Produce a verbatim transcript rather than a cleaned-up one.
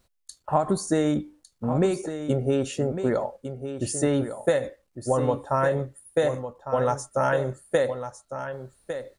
how to say make in Haitian Creole. You say fait one more time, fait one more time, one last time, fait one last time, fait.